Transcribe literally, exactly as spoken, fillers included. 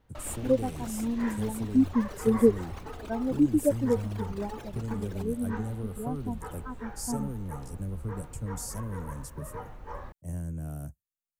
Merupakan momen yang ditunggu-tunggu, kurang lebih tiga puluh tujuh bulan dari Halloween atas